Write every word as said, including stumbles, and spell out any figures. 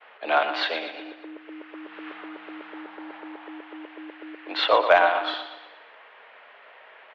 and unseen, and so vast